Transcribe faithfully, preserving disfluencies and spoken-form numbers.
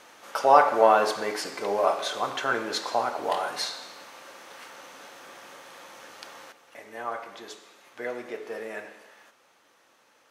Clockwise makes it go up. So I'm turning this clockwise. And now I can just barely get that in.